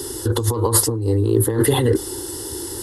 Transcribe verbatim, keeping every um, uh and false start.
الطوفان اصلا يعني، فاهم؟ في حاجات